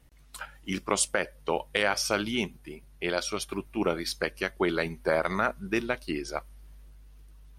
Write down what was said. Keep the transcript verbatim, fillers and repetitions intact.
Il prospetto è a salienti e la sua struttura rispecchia quella interna della chiesa.